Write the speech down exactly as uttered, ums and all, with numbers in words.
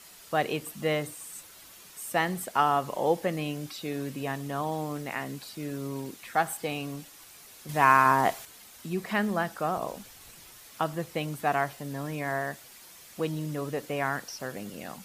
but it's this sense of opening to the unknown and to trusting that you can let go of the things that are familiar when you know that they aren't serving you.